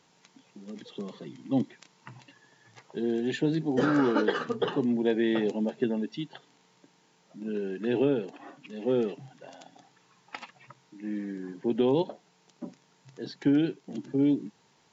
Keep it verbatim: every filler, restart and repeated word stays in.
Donc, euh, j'ai choisi pour vous, euh, comme vous l'avez remarqué dans le titre, l'erreur, l'erreur du veau d'or. Est-ce que on peut